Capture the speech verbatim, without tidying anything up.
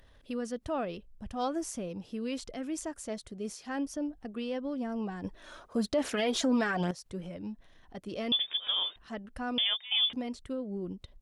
He was a Tory, but all the same he wished every success to this handsome, agreeable young man, whose deferential manners to him at the end had come meant to a wound.